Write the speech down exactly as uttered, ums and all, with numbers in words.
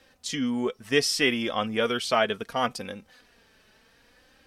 to this city on the other side of the continent.